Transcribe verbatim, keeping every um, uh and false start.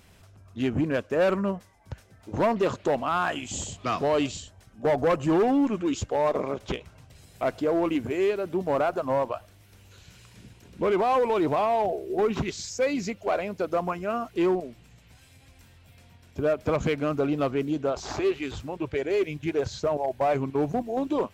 Divino Eterno, Wander Tomás, Não. voz gogó de ouro do esporte. Aqui é o Oliveira do Morada Nova. Lorival, Lorival, hoje seis e quarenta da manhã, eu tra- trafegando ali na Avenida Segismundo Pereira em direção ao bairro Novo Mundo,